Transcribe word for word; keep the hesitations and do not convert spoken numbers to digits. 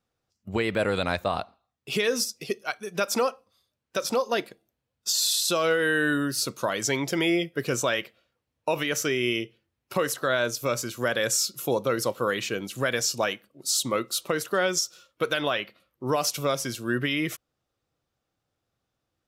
way better than I thought. Here's that's not that's not like so surprising to me, because like obviously Postgres versus Redis for those operations, Redis like smokes Postgres, but then like Rust versus Ruby